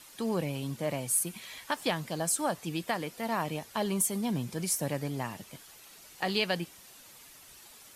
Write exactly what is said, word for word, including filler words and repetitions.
letture e interessi, affianca la sua attività letteraria all'insegnamento di storia dell'arte. Allieva di